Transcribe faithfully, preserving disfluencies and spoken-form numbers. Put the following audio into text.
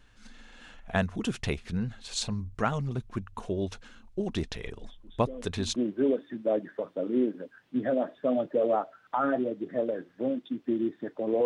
and would have taken some brown liquid called Auditel, but that is... Envolveu a cidade de Fortaleza em relação àquela área de relevante interesse ecológico